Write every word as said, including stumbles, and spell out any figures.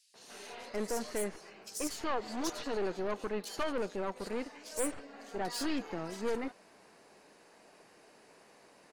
Entonces, eso, mucho de lo que va a ocurrir, todo lo que va a ocurrir es gratuito y en